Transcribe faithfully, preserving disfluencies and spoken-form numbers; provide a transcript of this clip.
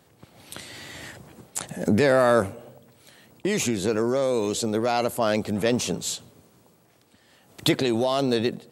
There are issues that arose in the ratifying conventions, particularly one that it